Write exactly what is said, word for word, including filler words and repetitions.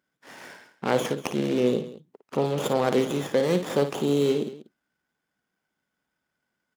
Acho que como são áreas diferentes, só que